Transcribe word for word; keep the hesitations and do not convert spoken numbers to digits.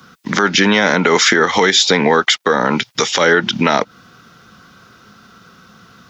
Virginia and Ophir hoisting works burned, the fire did not